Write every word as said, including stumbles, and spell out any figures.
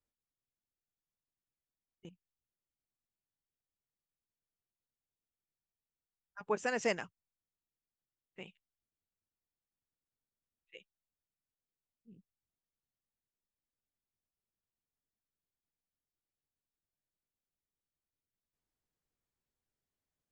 Sí. La puesta en escena. Sí, sí. Mm.